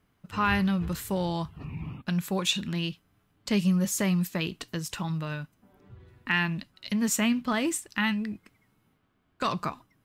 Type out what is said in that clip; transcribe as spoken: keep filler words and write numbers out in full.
Pioneer before, unfortunately, taking the same fate as Tombo, and in the same place, and got got.